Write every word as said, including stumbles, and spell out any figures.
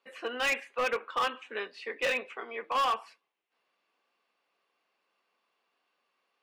It's a nice vote of confidence you're getting from your boss.